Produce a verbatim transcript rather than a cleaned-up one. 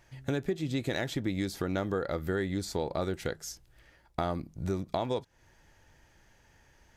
And the P G G can actually be used for a number of very useful other tricks. Um, the envelope